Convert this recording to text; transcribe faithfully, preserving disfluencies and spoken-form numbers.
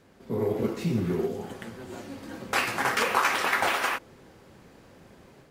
Robert Tinglå.